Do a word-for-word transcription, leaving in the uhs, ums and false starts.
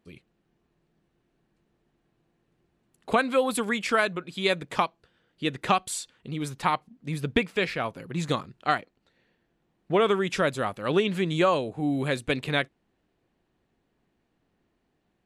Quenneville was a retread, but he had the cup. He had the cups, and he was the top. He was the big fish out there, but he's gone. All right. What other retreads are out there? Alain Vigneault, who has been connected.